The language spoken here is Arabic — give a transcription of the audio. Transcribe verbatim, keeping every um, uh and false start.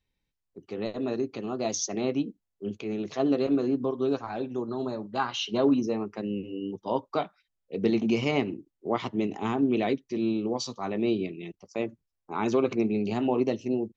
يمكن ريال مدريد كان واجع السنه دي، يمكن اللي خلى ريال مدريد برضه يقف على رجله ان هو ما يوجعش قوي زي ما كان متوقع. بلينجهام واحد من اهم لعيبه الوسط عالميا، يعني انت فاهم. أنا عايز اقول لك ان بلينجهام مواليد ألفين